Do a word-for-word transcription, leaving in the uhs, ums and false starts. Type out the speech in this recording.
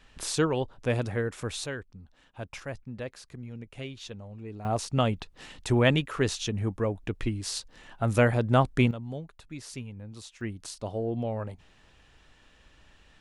Cyril, they had heard for certain, had threatened excommunication only last night to any Christian who broke the peace, and there had not been a monk to be seen in the streets the whole morning.